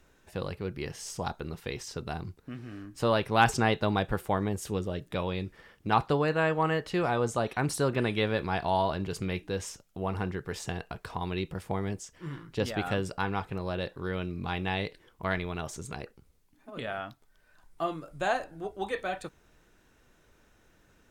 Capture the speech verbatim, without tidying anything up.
I feel like it would be a slap in the face to them. Mm-hmm. So like last night though, my performance was like going not the way that I wanted it to. I was like, I'm still gonna give it my all and just make this one hundred percent a comedy performance, mm, just yeah. because I'm not gonna let it ruin my night or anyone else's night. Hell yeah. Um, that we'll, we'll get back to